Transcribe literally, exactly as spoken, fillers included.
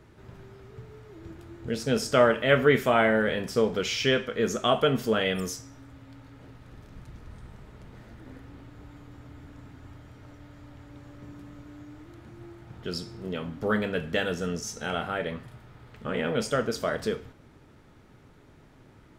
We're just gonna start every fire until the ship is up in flames. Just, you know, bringing the denizens out of hiding. Oh yeah, I'm gonna start this fire too.